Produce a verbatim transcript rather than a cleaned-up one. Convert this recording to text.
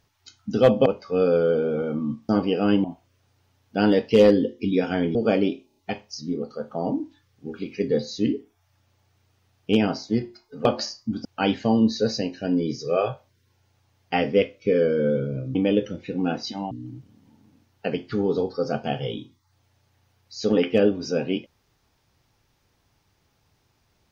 drop votre euh, environnement dans lequel il y aura un lien pour aller activer votre compte. Vous cliquerez dessus. Et ensuite, votre iPhone se synchronisera avec euh, l'email de confirmation avec tous vos autres appareils sur lesquels vous aurez